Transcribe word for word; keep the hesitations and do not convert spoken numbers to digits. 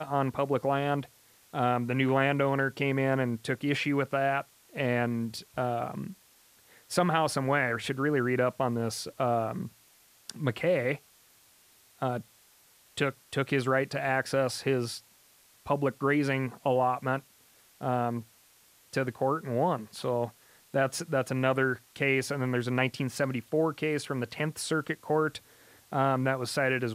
on public land. Um, the new landowner came in and took issue with that. And um, somehow, some way, I should really read up on this. Um, McKay uh, took took his right to access his public grazing allotment um, to the court and won. So that's that's another case. And then there's a nineteen seventy-four case from the tenth Circuit Court um, that was cited as